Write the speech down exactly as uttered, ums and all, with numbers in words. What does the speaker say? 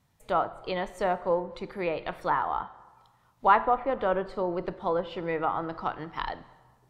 dots in a circle to create a flower. Wipe off your dotted tool with the polish remover on the cotton pad.